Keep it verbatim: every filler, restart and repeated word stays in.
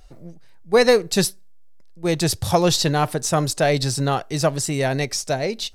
whether just we're just polished enough at some stages or not is obviously our next stage.